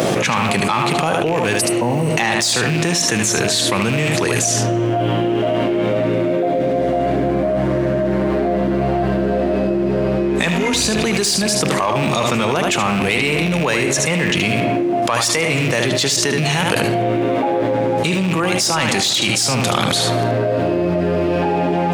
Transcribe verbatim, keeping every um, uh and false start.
The electron can occupy orbits only at certain distances from the nucleus. And Bohr simply dismissed the problem of an electron radiating away its energy by stating that it just didn't happen. Even great scientists cheat sometimes.